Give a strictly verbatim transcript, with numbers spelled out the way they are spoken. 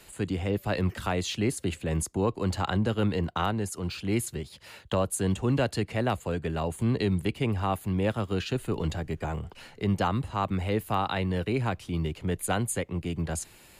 für die Helfer im Kreis Schleswig-Flensburg, unter anderem in Arnis und Schleswig. Dort sind hunderte Keller vollgelaufen, im Wikinghafen mehrere Schiffe untergegangen. In Damp haben Helfer eine Reha-Klinik mit Sandsäcken gegen das